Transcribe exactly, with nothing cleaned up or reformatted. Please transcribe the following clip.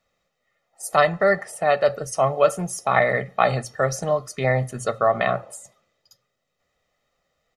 Steinberg said that the song was inspired by his personal experiences of romance.